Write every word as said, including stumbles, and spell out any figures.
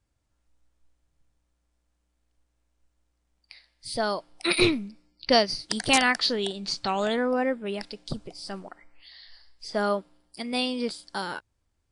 So, because you can't actually install it or whatever, but you have to keep it somewhere. So, and then you just uh